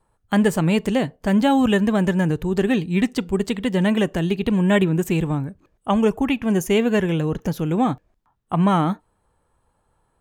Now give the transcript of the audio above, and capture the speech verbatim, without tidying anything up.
அந்த சமயத்துல தஞ்சாவூர்ல இருந்து வந்திருந்த அந்த தூதர்கள் இடிச்சு புடிச்சுக்கிட்டு ஜனங்களை தள்ளிக்கிட்டு முன்னாடி வந்து சேருவாங்க. அவங்கள கூட்டிகிட்டு வந்த சேவகர்களில் ஒருத்தன் சொல்லுவான், அம்மா